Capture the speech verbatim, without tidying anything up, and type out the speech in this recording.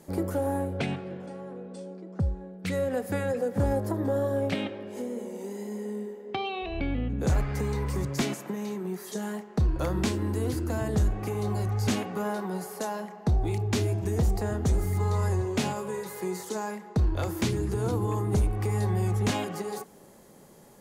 You cry till I feel the breath of mine. Yeah. I think you just made me fly. I'm in the sky looking at you by my side. We take this time to fall in love if it's right. I feel the warmth, we can make love just